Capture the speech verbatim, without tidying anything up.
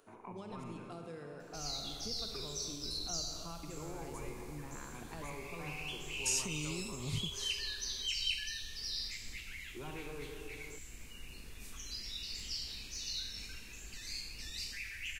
One of the other um, difficulties of popularizing math as opposed to Steve.